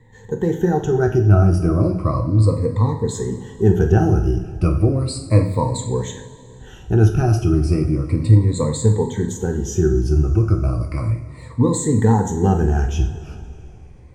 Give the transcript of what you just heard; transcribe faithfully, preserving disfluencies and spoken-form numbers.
But they fail to recognize their own problems of hypocrisy, infidelity, divorce, and false worship. And as Pastor Xavier continues our Simple Truth Study series in the book of Malachi, we'll see God's love in action